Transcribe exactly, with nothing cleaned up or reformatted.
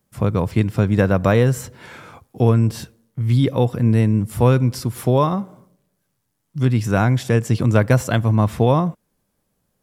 Folge auf jeden Fall wieder dabei ist. Und wie auch in den Folgen zuvor, würde ich sagen, stellt sich unser Gast einfach mal vor.